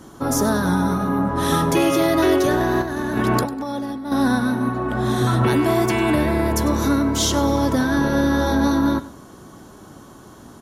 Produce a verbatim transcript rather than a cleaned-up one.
دیگه نگرد دنبال من، من بدون تو هم شادم.